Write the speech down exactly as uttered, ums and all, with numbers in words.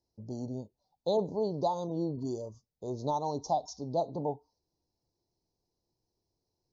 obedient. Every dime you give is not only tax deductible,